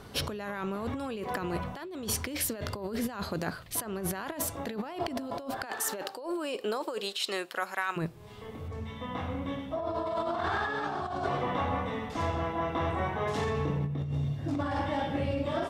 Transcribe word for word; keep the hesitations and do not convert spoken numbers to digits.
школярами-однолітками та на міських святкових заходах. Саме зараз триває підготовка святкової новорічної програми.